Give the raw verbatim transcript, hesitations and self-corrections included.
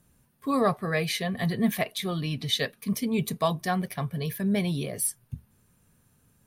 Poor operation and ineffectual leadership continued to bog down the company for many years.